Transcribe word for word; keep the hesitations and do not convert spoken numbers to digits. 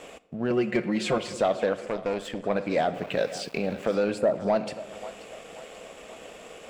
really good resources out there for those who want to be advocates and for those that want to